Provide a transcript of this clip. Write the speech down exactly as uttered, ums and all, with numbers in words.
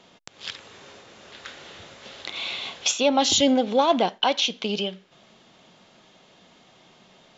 все машины влада а четыре